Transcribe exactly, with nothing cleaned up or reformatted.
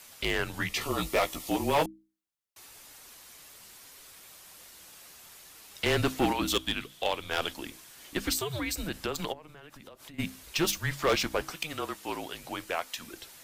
and return back to photo album. And the photo is updated automatically. If for some reason it doesn't automatically update, just refresh it by clicking another photo and going back to it.